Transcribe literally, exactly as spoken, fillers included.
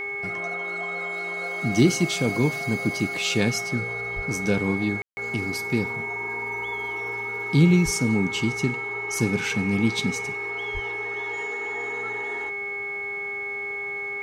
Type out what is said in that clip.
Десять шагов на пути к счастью, здоровью и успеху. Или самоучитель совершенной личности.